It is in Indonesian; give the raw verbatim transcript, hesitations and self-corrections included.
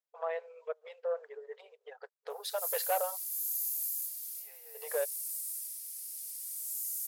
main badminton gitu, jadi ya keterusan sampai sekarang. Iya, iya, jadi kayak